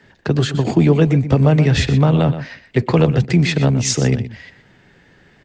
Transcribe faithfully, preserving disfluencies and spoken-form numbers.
הקדוש ברוך הוא יורד עם פמליה של מעלה לכל הבתים של עם ישראל.